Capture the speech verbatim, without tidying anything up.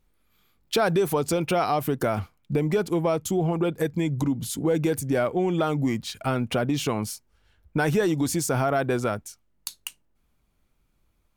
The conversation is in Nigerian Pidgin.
Chad dey for Central Africa. Dem get over two hundred ethnic groups wey get their own language and traditions. Na here you go see Sahara Desert.